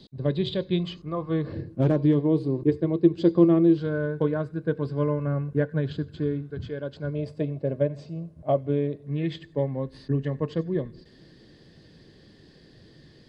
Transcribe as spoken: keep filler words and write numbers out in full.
dwadzieścia pięć nowych radiowozów. Jestem o tym przekonany, że pojazdy te pozwolą nam jak najszybciej docierać na miejsce interwencji, aby nieść pomoc ludziom potrzebującym.